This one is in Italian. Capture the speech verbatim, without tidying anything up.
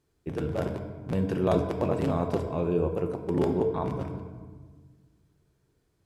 Heidelberg, mentre l'Alto Palatinato aveva per capoluogo Amberg.